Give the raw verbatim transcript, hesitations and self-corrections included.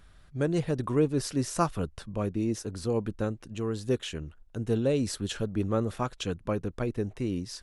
Many had grievously suffered by this exorbitant jurisdiction, and delays which had been manufactured by the patentees